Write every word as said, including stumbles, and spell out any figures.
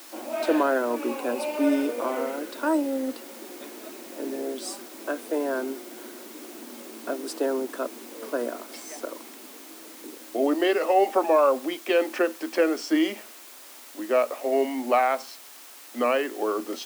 tomorrow because we are tired. And there's a fan of the Stanley Cup playoffs, so. Well, we made it home from our weekend trip to Tennessee. We got home last night or this